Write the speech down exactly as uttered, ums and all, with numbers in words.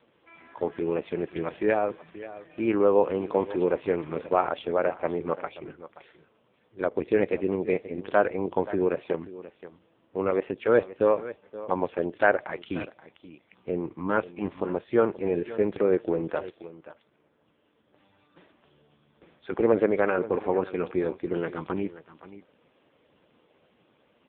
configuración de privacidad, y luego en configuración nos va a llevar a esta misma página. La cuestión es que tienen que entrar en configuración. Una vez hecho esto, vamos a entrar aquí, en más información en el centro de cuentas. Suscríbanse a mi canal, por favor, si los pido, activen la campanita.